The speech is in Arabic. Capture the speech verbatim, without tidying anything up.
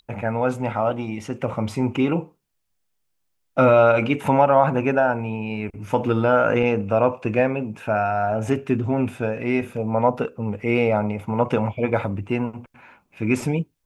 كان وزني حوالي ستة وخمسين كيلو. آه، جيت في مرة واحدة كده يعني بفضل الله ايه ضربت جامد فزدت دهون في ايه في مناطق ايه يعني في مناطق محرجة حبتين في جسمي.